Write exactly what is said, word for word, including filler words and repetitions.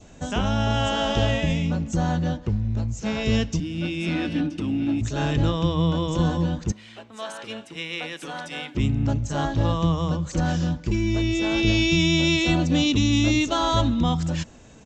Her dir in dunkler Nacht, was kommt her durch die Winterpracht, kommt mit Übermacht.